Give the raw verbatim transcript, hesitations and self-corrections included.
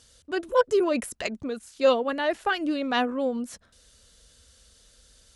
But what do you expect, monsieur, when I find you in my rooms?